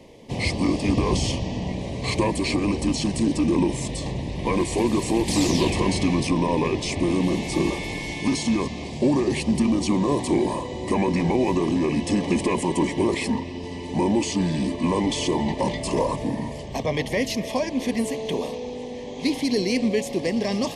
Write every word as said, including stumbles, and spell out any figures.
Spürt ihr das? Statische Elektrizität in der Luft. Eine Folge fortwährender transdimensionaler Experimente. Wisst ihr, ohne echten Dimensionator kann man die Mauer der Realität nicht einfach durchbrechen. Man muss sie langsam abtragen. Aber mit welchen Folgen für den Sektor? Wie viele Leben willst du Vendra noch